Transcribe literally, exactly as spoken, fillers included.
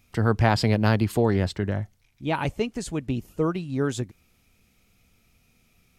to her passing at ninety-four yesterday. Yeah, I think this would be thirty years ago.